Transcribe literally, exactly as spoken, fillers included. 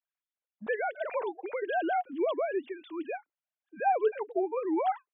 Daga ƙaramar hukumar Dala zuwa barikin soja, za a wuce ƙofar ruwa.